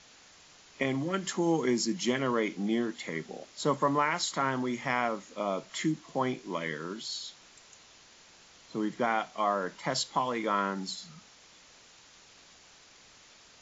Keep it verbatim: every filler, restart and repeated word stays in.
And one tool is the generate near table. So from last time we have uh, two point layers. So we've got our test polygons